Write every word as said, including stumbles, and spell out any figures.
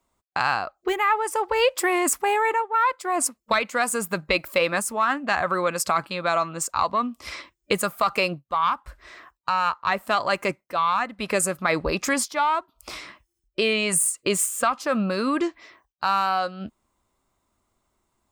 Uh, when I was a waitress wearing a white dress. White dress is the big famous one that everyone is talking about on this album. It's a fucking bop. Uh, I felt like a god because of my waitress job. Is is such a mood. Um,